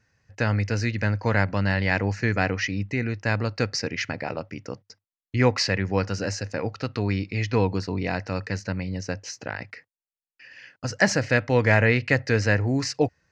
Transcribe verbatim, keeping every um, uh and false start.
Te, amit az ügyben korábban eljáró fővárosi ítélőtábla többször is megállapított. Jogszerű volt az es ef e oktatói és dolgozói által kezdeményezett sztrájk. Az es ef e polgárai kétezer-húsz